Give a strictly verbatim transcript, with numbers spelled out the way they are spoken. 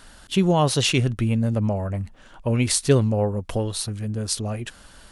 She was as she had been in the morning, only still more repulsive in this light.